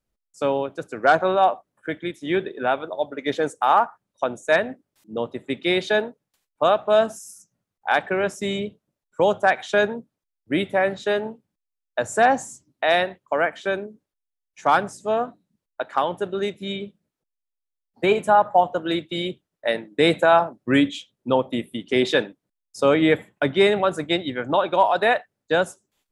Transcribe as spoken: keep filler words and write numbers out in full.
So just to rattle out quickly to you, the eleven obligations are consent, notification, purpose, accuracy, protection, retention, assess and correction, transfer, accountability, data portability, and data breach notification. So if again, once again, if you've not got all that, just